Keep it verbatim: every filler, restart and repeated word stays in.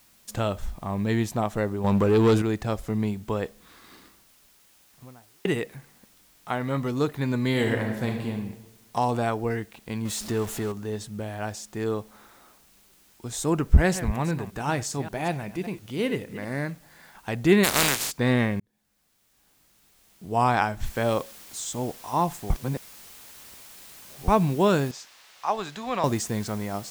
It's tough. Um, maybe it's not for everyone, but it was really tough for me. But when I hit it, I remember looking in the mirror and thinking, all that work and you still feel this bad. I still was so depressed and wanted to die so bad, and I didn't get it, man. I didn't understand why I felt so awful. When the problem was, I was doing all these things on the outside.